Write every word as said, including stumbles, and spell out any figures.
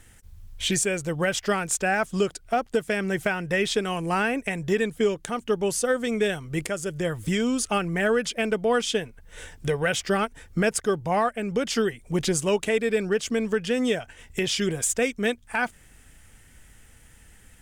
She says the restaurant staff looked up the family foundation online and didn't feel comfortable serving them because of their views on marriage and abortion. The restaurant, Metzger Bar and Butchery, which is located in Richmond, Virginia, issued a statement after